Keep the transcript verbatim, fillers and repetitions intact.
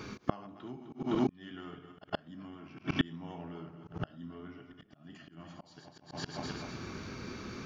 Parenteau, né le à Limoges et mort le à Limoges, est un écrivain français.